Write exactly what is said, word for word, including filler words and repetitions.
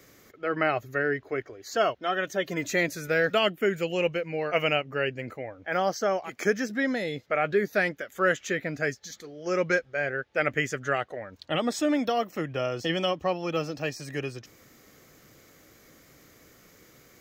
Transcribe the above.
their mouth very quickly. So not gonna take any chances there. Dog food's a little bit more of an upgrade than corn. And also, it could just be me, but I do think that fresh chicken tastes just a little bit better than a piece of dry corn. And I'm assuming dog food does, even though it probably doesn't taste as good as a